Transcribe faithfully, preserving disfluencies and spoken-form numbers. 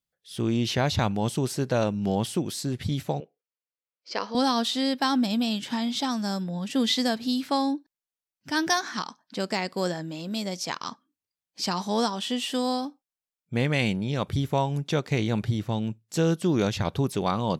属于小小魔术师的魔术师披风。小胡老师帮美美穿上了魔术师的披风，刚刚好就盖过了美美的脚。小胡老师说，美美，你有披风就可以用披风遮住有小兔子玩偶